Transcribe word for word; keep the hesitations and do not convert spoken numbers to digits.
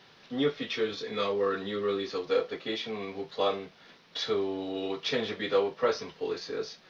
new features in our new release of the application. We plan to change a bit our pricing policies.